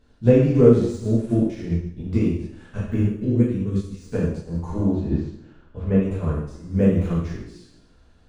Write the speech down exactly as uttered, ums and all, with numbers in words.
Lady Rose's small fortune, indeed, had been already mostly spent on causes of many kinds in many countries.